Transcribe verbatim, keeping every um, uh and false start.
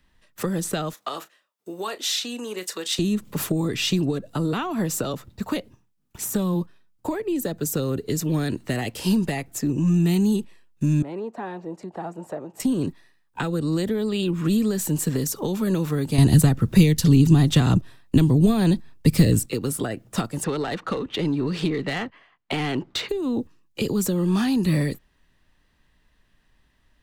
for herself of what she needed to achieve before she would allow herself to quit. So Courtney's episode is one that I came back to many, many times in two thousand seventeen. I would literally re-listen to this over and over again as I prepared to leave my job. Number one, because it was like talking to a life coach, and you'll hear that. And two, it was a reminder